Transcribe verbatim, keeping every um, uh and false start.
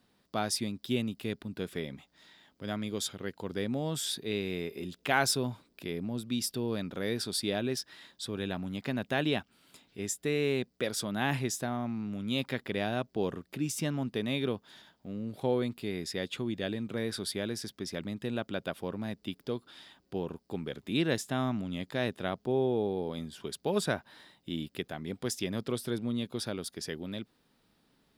espacio en quién y qué punto efe eme. Bueno amigos, recordemos eh, el caso que hemos visto en redes sociales sobre la muñeca Natalia. Este personaje, esta muñeca creada por Cristian Montenegro, un joven que se ha hecho viral en redes sociales, especialmente en la plataforma de TikTok, por convertir a esta muñeca de trapo en su esposa, y que también pues tiene otros tres muñecos a los que según él